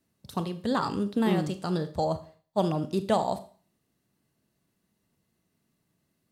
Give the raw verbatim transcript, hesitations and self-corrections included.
från ibland när mm. jag tittar nu på honom idag.